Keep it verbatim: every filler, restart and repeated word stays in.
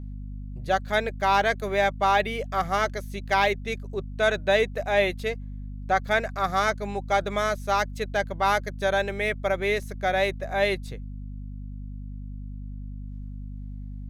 जखन कारक व्यापारी अहाँक सिकाइतिक उत्तर दैत अछि तखन अहाँक मुकदमा साक्ष्य तकबाक चरणमे प्रवेश करैत अछि।